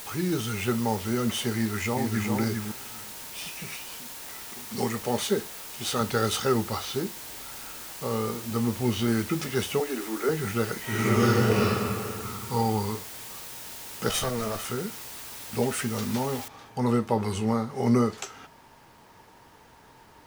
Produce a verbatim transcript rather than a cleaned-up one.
prise, j'ai demandé à une série de gens qui voulaient, dont je pensais qu'ils s'intéresseraient au passé, euh, de me poser toutes les questions qu'ils voulaient, que je les, que je les oh, personne ne l'a fait. Donc finalement, on n'avait pas besoin, on ne